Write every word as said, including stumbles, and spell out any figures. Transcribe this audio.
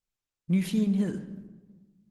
nyfigenhed,